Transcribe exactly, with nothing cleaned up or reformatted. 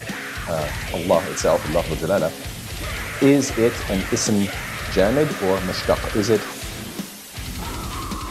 uh, Allah itself, Allah Jalala, is it an ism jamid or mushtaq? Is it